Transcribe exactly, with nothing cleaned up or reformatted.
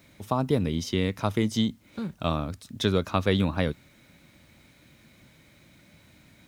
发电的一些咖啡机，嗯，呃，制作咖啡用，还有